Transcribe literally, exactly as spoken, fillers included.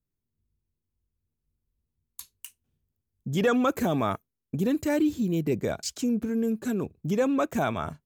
Gidan Makama gidan tarihi ne daga cikin birnin Kano. Gidan Makama